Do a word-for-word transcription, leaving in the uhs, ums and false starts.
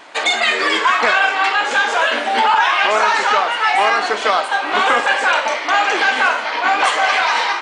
Можно сейчас, можно сейчас.